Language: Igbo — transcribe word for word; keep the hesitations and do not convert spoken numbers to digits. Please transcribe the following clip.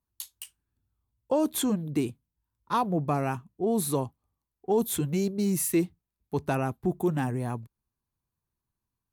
Otu nde amụbara ụzọ otu n'ime ise pụtara puku narị abụọ.